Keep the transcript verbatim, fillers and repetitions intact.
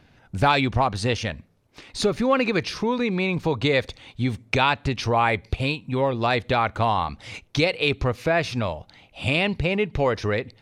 value proposition. So if you want to give a truly meaningful gift, you've got to try paint your life dot com. Get a professional, hand-painted portrait